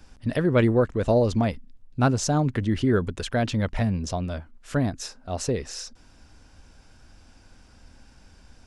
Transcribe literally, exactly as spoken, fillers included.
and everybody worked with all his might. Not a sound could you hear but the scratching of pens on the France, Alsace.